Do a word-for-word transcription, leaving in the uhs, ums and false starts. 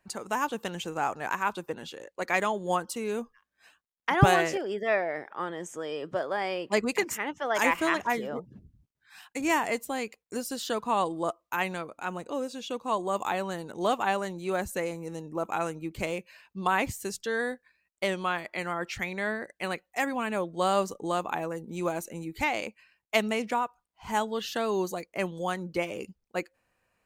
to, I have to finish this out. I have to finish it. Like, I don't want to. I don't but, want to either, honestly. But like, like we could, I kind of feel like I, I feel have like to. I, yeah, it's like this is a show called. Lo- I know. I'm like, oh, this is a show called Love Island, Love Island U S A, and then Love Island U K. My sister and my and our trainer and like everyone I know loves Love Island U S and U K, and they drop hella shows like in one day. Like